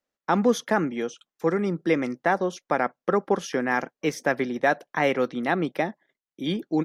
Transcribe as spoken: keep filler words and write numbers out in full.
Ambos cambios fueron implementados para proporcionar estabilidad aerodinámica y un